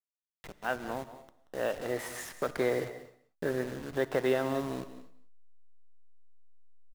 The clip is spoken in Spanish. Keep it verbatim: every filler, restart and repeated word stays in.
más, ¿no? Eh, es porque eh, requerían un,